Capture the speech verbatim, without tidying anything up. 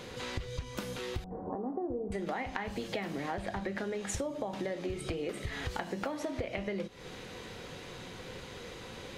Another reason why I P cameras are becoming so popular these days are because of the ability